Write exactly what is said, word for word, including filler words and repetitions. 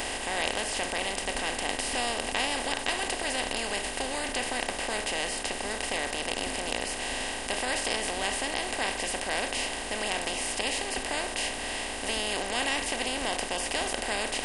Alright, let's jump right into the content. So I, am, I want to present you with four different approaches to group therapy that you can use. The first is lesson and practice approach. Then we have the stations approach, the one activity multiple skills approach,